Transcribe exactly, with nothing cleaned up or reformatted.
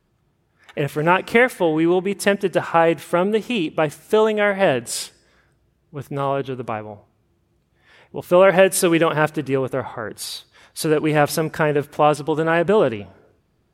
And if we're not careful, we will be tempted to hide from the heat by filling our heads with knowledge of the Bible. We'll fill our heads so we don't have to deal with our hearts, so that we have some kind of plausible deniability.